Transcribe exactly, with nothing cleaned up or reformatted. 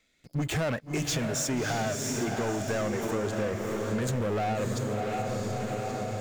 We kind of itching to see how it goes down their first day. I mean, it's gonna be a lot of us.